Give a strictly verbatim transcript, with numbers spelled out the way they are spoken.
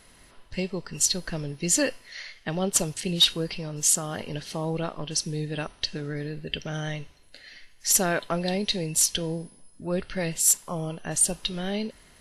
People can still come and visit, and once I'm finished working on the site in a folder, I'll just move it up to the root of the domain. So I'm going to install WordPress on a subdomain.